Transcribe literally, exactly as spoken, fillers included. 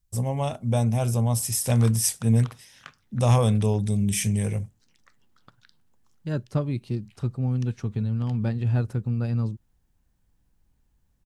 ama ben her zaman sistem ve disiplinin daha önde olduğunu düşünüyorum. Ya tabii ki takım oyunu da çok önemli ama bence her takımda en az